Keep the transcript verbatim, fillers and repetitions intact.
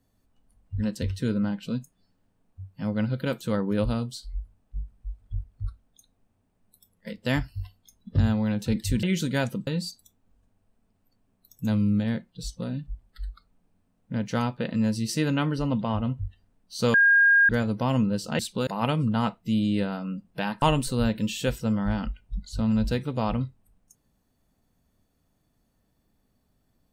We're going to take two of them actually. And we're going to hook it up to our wheel hubs. Right there. And we're going to take two. I usually grab the base. Numeric display. I'm going to drop it, and as you see the numbers on the bottom, so grab the bottom of this. I split bottom, not the um, back bottom, so that I can shift them around. So I'm going to take the bottom.